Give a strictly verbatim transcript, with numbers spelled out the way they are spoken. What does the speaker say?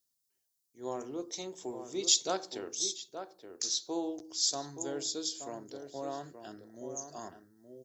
You are looking for witch doctors. He spoke some verses from the Quran and moved on.